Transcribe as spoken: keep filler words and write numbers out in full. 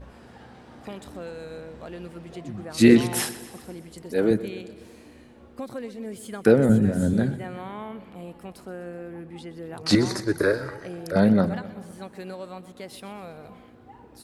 Contre euh, le nouveau budget du gouvernement, Cilt. Contre les budgets de santé, evet. Contre le génocide en Palestine yani. Évidemment, et contre euh, le budget de l'armement. Cilt bir de. Et, Aynen. Voilà, en disant que nos revendications... Euh,